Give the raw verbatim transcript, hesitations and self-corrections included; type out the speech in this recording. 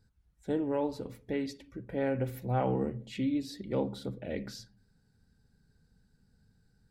Thin rolls of paste prepare the flour, cheese, yolks of eggs.